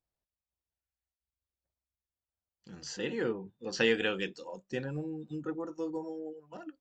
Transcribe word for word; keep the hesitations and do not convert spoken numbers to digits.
¿En serio? O sea, yo creo que todos tienen un, un recuerdo como malo.